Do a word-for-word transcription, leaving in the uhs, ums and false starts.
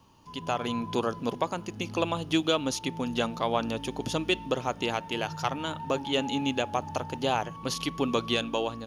Gitar ring turret merupakan titik lemah juga meskipun jangkauannya cukup sempit. Berhati-hatilah karena bagian ini dapat terkejar. Meskipun bagian bawahnya